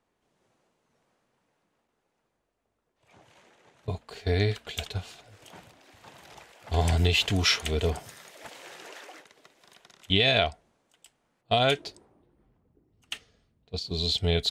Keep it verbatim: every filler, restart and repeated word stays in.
Okay, Kletterfall. Oh, nicht du, Schwöder. Yeah. Halt. Das ist es mir jetzt